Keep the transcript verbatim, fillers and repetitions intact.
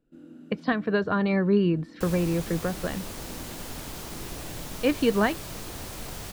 It's time for those on-air reads for Radio Free Brooklyn. If you'd like